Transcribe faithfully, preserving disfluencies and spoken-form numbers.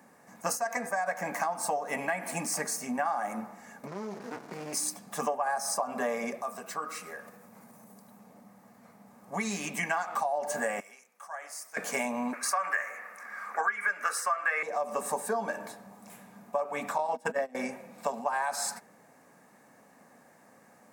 The Second Vatican Council in nineteen sixty-nine moved the feast to the last Sunday of the church year. We do not call today Christ the King Sunday, or even the Sunday of the fulfillment, but we call today the last